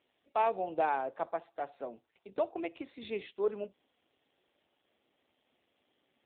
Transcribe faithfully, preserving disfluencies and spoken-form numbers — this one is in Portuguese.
pagam da capacitação. Então, como é que esses gestores vão